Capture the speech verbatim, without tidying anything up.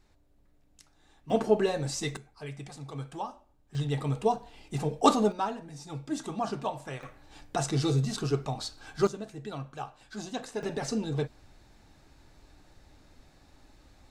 Mon problème, c'est qu'avec des personnes comme toi, je dis bien comme toi, ils font autant de mal, mais sinon plus que moi je peux en faire. Parce que j'ose dire ce que je pense. J'ose mettre les pieds dans le plat. J'ose dire que certaines personnes ne devraient pas.